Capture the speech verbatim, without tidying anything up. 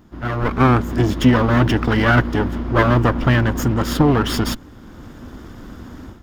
Our Earth is geologically active, while other planets in the solar system